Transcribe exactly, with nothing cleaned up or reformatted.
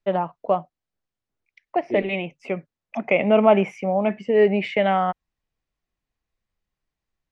Ed acqua. Questo è Sì. l'inizio. Ok, normalissimo, un episodio di scena